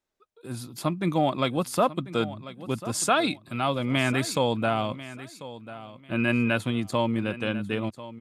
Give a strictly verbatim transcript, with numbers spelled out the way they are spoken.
is something going, like, what's up with the like, with the site? And I was like, man, they sold out. Man, they sold out. And then that's when you told me that they they don't